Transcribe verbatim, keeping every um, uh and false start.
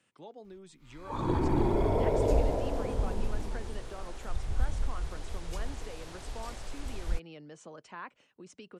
Global News Europe. Next, we get a debrief on U S President Donald Trump's press conference from Wednesday in response to the Iranian missile attack. We speak with